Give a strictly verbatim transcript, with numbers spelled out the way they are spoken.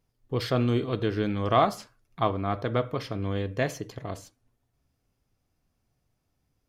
Пошануй одежину раз, а вона тебе пошанує десять раз.